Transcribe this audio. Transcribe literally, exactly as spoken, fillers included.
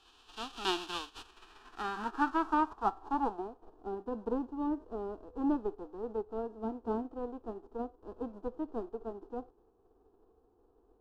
of mangrove. Uh, Mukherjee says structurally uh, the bridge was uh, inevitable because one can't really construct, uh, it's difficult to construct